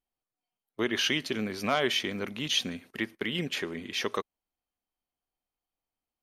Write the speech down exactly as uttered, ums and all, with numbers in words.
Вы решительный, знающий, энергичный, предприимчивый, еще как